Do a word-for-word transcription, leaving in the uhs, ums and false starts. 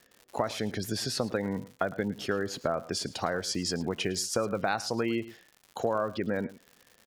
question, because this is something I've been curious about this entire season, which is, so the Vasily core argument